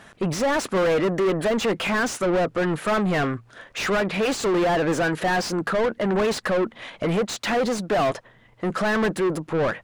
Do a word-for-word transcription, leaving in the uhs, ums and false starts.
Exasperated, the adventurer cast the weapon from him, shrugged hastily out of his unfastened coat and waistcoat, and hitched tight his belt, and clambered through the port.